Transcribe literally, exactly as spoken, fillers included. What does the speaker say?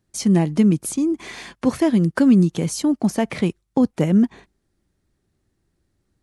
nationale de médecine pour faire une communication consacrée au thème